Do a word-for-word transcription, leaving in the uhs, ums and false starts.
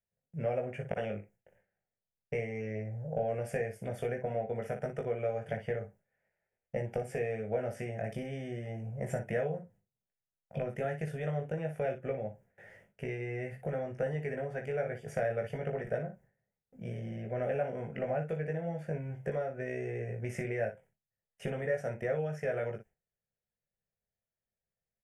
no habla mucho español. Eh, o no sé, no suele como conversar tanto con los extranjeros. Entonces, bueno, sí, aquí en Santiago, la última vez que subí a una montaña fue al Plomo, que es una montaña que tenemos aquí en la región, o sea, en la región metropolitana. Y bueno, es la- lo más alto que tenemos en temas de visibilidad. Si uno mira de Santiago hacia la cordillera,